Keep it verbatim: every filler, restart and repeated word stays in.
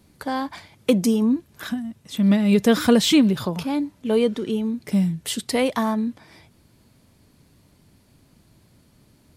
כעדים. שהם יותר חלשים לכאורה. כן, לא ידועים. כן. פשוטי עם.